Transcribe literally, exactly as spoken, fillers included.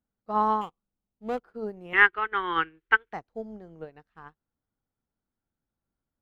ก็เมื่อคืนเนี้ย ก็นอนตั้งแต่ทุ่มหนึ่งเลยนะคะ